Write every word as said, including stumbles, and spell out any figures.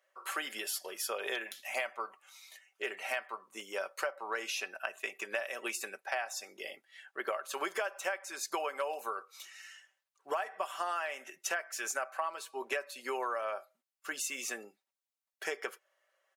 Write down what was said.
previously, so it had hampered it had hampered the uh, preparation, I think, in that, at least in the passing game regard. So we've got Texas going over. Right behind Texas, and I promise we'll get to your uh, preseason pick of